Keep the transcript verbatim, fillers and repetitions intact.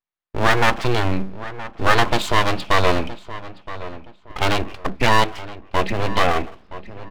One afternoon, one of his servants followed, and it got what he would die.